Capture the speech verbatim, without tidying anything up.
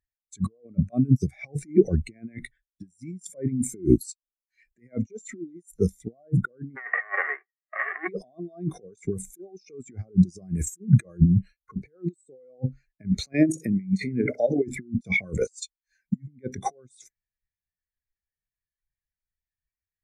to grow an abundance of healthy, organic, disease-fighting foods. They have just released the Thrive Gardening Academy, a free online course where Phil shows you how to design a food garden, prepare the soil and plants, and maintain it all the way through to harvest. You can get the course